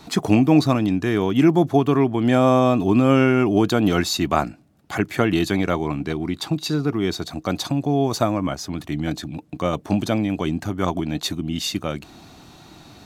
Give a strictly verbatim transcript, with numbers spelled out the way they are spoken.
즉 공동선언인데요. 일부 보도를 보면 오늘 오전 열 시 반 발표할 예정이라고 하는데 우리 청취자들을 위해서 잠깐 참고사항을 말씀을 드리면 지금 그러니까 본부장님과 인터뷰하고 있는 지금 이 시각